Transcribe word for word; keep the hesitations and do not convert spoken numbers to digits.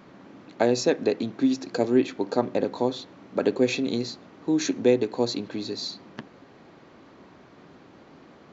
I accept that increased coverage will come at A cost but the question is who should bear the cost increases